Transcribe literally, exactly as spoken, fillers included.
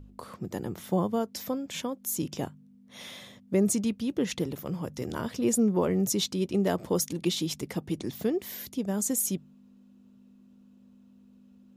mit einem Vorwort von Schott Ziegler. Wenn Sie die Bibelstelle von heute nachlesen wollen, sie steht in der Apostelgeschichte Kapitel fünf, die Verse sieben.